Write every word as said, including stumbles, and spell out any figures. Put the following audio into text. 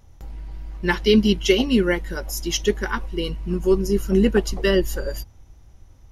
Nachdem die Jamie Records die Stücke ablehnten, wurden sie von Liberty Bell veröffentlicht.